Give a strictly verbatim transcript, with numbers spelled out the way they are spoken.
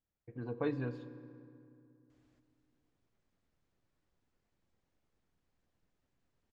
A empresa faz isso.